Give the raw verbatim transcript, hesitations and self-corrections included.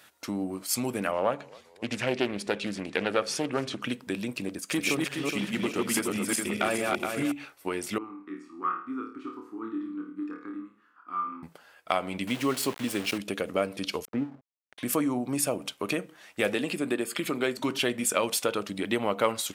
to smoothen our work, it is high time you start using it. And as I've said, once you click the link in the description, you'll be able to access this A I for free for as long as you want. These are special for Forward Editing Navigator Academy um, um, individuals, so please ensure you take advantage of this before you miss out, okay? Yeah, the link is in the description, guys. Go try this out. Start out with your demo accounts to